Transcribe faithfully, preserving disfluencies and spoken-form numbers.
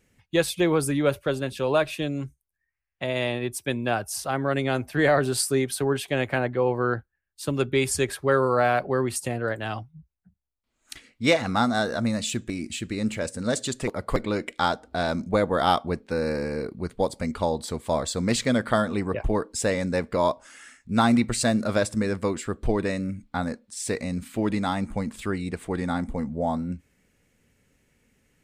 Yesterday was the U S presidential election, and it's been nuts. I'm running on three hours of sleep, so we're just going to kind of go over some of the basics, where we're at, where we stand right now. Yeah, man. I, I mean, it should be should be interesting. Let's just take a quick look at um, where we're at with the with what's been called so far. So Michigan are currently report yeah. saying they've got ninety percent of estimated votes report in, and it's sitting forty-nine point three to forty-nine point one.